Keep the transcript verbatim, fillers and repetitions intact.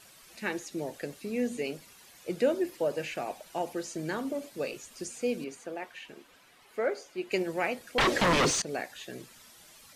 times more confusing, Adobe Photoshop offers a number of ways to save your selection. First, you can right-click on your selection